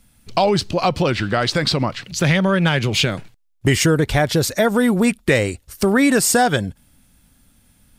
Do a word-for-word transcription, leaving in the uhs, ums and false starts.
Always pl- a pleasure, guys. Thanks so much. It's the Hammer and Nigel Show. Be sure to catch us every weekday, three to seven,